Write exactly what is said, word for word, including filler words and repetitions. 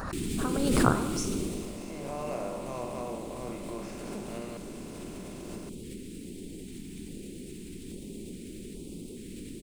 How many times? How, how, how it goes.